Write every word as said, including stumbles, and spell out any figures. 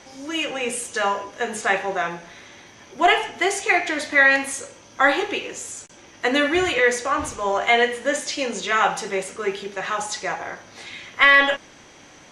completely still and stifle them. What if this character's parents are hippies and they're really irresponsible and it's this teen's job to basically keep the house together? And